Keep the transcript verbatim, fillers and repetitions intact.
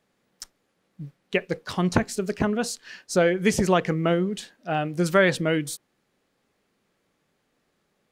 get the context of the canvas. So this is like a mode. Um, there's various modes